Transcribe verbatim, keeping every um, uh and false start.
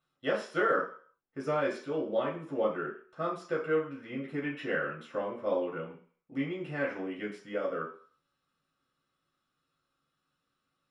Yes, sir. His eyes still wide with wonder, Tom stepped over to the indicated chair and Strong followed him, leaning casually against the other.